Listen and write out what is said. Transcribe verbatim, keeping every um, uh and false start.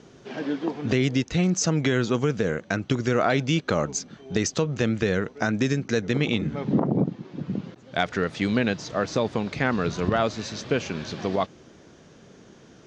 They detained some girls over there and took their I D cards. They stopped them there and didn't let them in. After a few minutes, our cell phone cameras aroused the suspicions of the Waqf